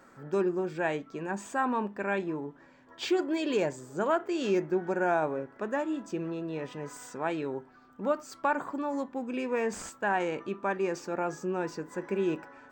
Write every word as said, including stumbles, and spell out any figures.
вдоль лужайки, на самом краю. Чудный лес, золотые дубравы, подарите мне нежность свою. Вот спорхнула пугливая стая, и по лесу разносится крик: